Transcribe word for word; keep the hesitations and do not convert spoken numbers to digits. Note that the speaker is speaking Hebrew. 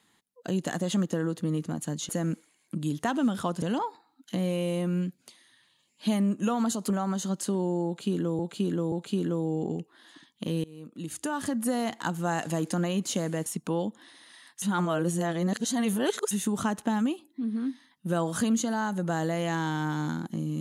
הייתה שם התעללות מינית מהצד שבעצם גילתה במרכאות שלו, הן לא ממש רצו, לא ממש רצו, כאילו, כאילו, כאילו, לפתוח את זה, והעיתונאית שבסיפור, אמרו על זה, הרי נראה שאני ולשקוס שהוא חד פעמי, והאורחים שלה ובעלי ה...